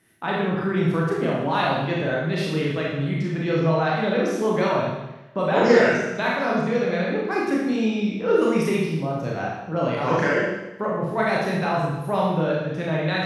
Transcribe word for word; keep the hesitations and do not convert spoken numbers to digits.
I've been recruiting for it took me a while to get there. Initially, like the YouTube videos and all that, you know, it was slow going. But back oh, when yeah. I was, back when I was doing it, man, it probably took me, it was at least eighteen months, I bet, really, honestly. Okay. Before I got ten thousand from the, the ten ninety-nine.